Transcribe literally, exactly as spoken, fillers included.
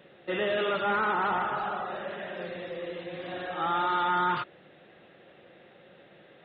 للغاية